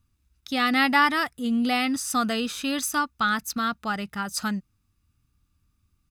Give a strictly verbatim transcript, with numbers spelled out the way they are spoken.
Canada र England सधैँ शीर्ष पाँचमा परेका छन्।